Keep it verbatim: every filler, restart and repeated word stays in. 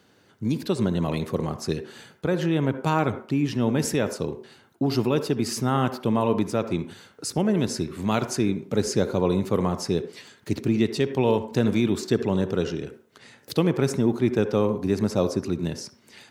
Nikto sme nemali informácie. Prežijeme pár týždňov, mesiacov. Už v lete by snáď to malo byť za tým. Spomeňme si, v marci presiakavali informácie. Keď príde teplo, ten vírus teplo neprežije. V tom je presne ukryté to, kde sme sa ocitli dnes.